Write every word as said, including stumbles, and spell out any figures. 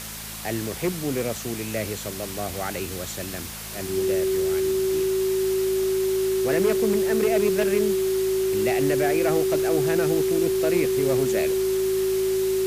المحب لرسول الله صلى الله عليه وسلم المدافع عن الدين. ولم يكن من أمر أبي ذر إلا أن بعيره قد أوهنه طول الطريق وهزاله،